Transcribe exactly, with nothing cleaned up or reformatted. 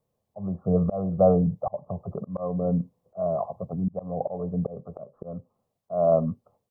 obviously a very, very hot topic at the moment. Uh, hot topic in general, always in data protection. Um,